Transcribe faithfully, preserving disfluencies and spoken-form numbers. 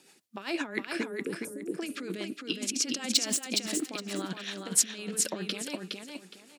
By Heart, By Heart clinically proven, easy to digest infant formula that's made with organic, organic